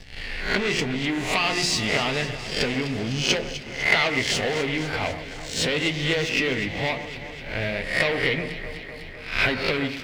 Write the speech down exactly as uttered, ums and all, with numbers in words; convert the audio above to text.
咁你仲要花啲時間咧，就要滿足交易所嘅要求，寫啲 E S G 嘅 report， 誒、呃、究竟係對